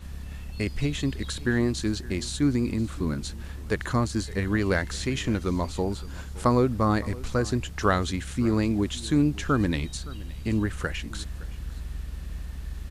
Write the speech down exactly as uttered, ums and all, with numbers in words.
A patient experiences a soothing influence that causes a relaxation of the muscles, followed by a pleasant, drowsy feeling which soon terminates in refreshing sleep.